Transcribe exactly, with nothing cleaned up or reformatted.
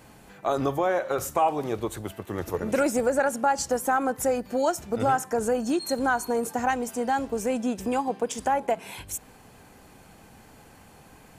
Нове ставлення до цих безпритульних тварин. Друзі, ви зараз бачите саме цей пост. Будь угу. ласка, зайдіть. Це в нас на інстаграмі Сніданку. Зайдіть в нього, почитайте.